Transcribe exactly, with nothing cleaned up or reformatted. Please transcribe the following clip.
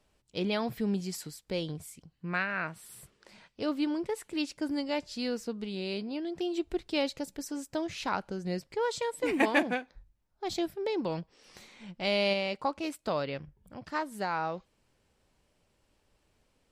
Ele é um filme de suspense, mas eu vi muitas críticas negativas sobre ele e eu não entendi por quê. Acho que as pessoas estão chatas mesmo, porque eu achei o filme bom. Eu achei o filme bem bom. É, qual que é a história? Um casal